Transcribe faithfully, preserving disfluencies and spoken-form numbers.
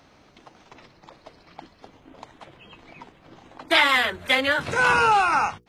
Damn, Daniel! Ah!